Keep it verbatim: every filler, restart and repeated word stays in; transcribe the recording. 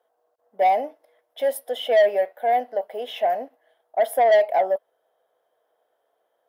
Then, choose to share your current location or select a location.